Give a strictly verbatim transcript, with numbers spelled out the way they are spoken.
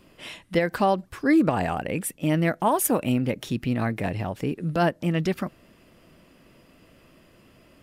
They're called prebiotics, and they're also aimed at keeping our gut healthy, but in a different